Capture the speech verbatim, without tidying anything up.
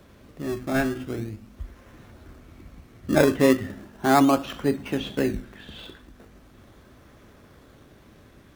Dear friends, we noted how much Scripture speaks